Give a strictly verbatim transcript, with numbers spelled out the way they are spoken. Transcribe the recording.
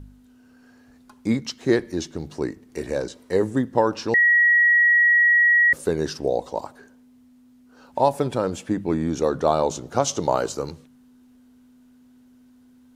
Each kit is complete. It has every part you'll need, a finished wall clock. Oftentimes people use our dials and customize them.